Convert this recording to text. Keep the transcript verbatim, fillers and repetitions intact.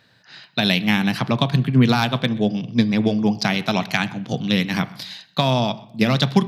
หลายๆงานนะครับแล้วก็เพนกวินวิลล่าก็เป็นวงหนึ่งในวงดวงใจตลอดกาลของผมเลยนะครับก็เดี๋ยวเราจะพูด